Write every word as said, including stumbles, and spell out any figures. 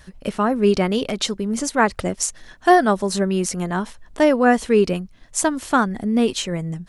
If I read any, it shall be Missus Radcliffe's. Her novels are amusing enough. They are worth reading. Some fun and nature in them.